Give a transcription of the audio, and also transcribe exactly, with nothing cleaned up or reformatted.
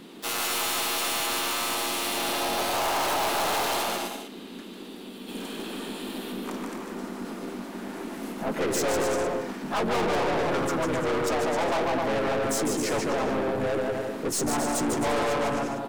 Okay, so I will go twenty volts. I'll light my bed up and see the choke a little bit. It's not too far.